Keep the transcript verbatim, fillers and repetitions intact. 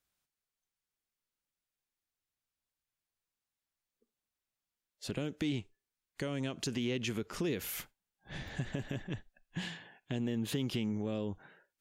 So don't be going up to the edge of a cliff and then thinking, well,